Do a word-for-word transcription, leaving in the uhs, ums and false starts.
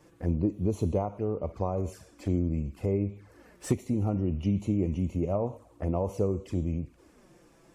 And th this adapter applies to the K sixteen hundred G T and G T L, and also to the